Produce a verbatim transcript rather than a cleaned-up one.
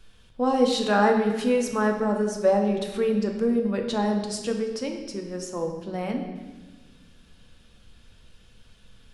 Why should I refuse my brother's valued friend a boon which I am distributing to his whole clan?